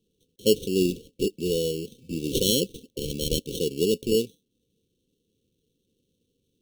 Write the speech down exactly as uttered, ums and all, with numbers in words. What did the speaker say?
hopefully it will be resolved, and I might have to say the other